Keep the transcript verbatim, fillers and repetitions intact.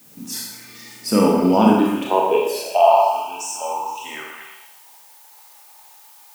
So a lot of different topics uh, for this uh, review.